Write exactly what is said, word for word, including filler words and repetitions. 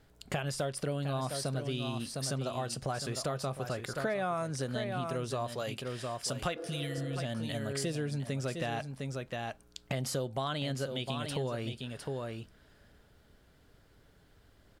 kind of starts throwing kind off starts some throwing of the some, some of the art supplies. So he starts off with like your crayons, and then he throws off like throws off some pipe cleaners and, and, and like scissors and, and things like that and things like that. And so Bonnie ends up making a toy. Making a toy.